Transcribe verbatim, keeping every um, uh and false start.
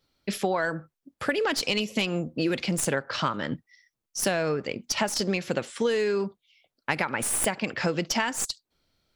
for pretty much anything you would consider common. So they tested me for the flu. I got my second COVID test.